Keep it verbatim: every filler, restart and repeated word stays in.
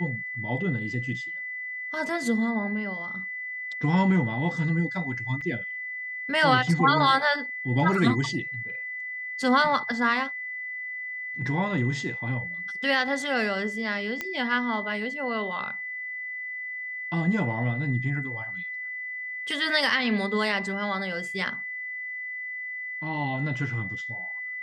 矛盾的一些剧情啊。啊，但《指环王》没有啊，指环王没有吗？我可能没有看过指环电影，但我没有啊，《指听说这个，环王》它我玩过这个游戏。对，《指环王》啥呀？指环王的游戏好像我玩过。对啊，它是有游戏啊，游戏也还好吧，游戏我也玩儿，啊，你也玩吗？那你平时都玩什么游戏？就是那个《暗影魔多》呀，《指环王》的游戏啊。哦，那确实很不错哦。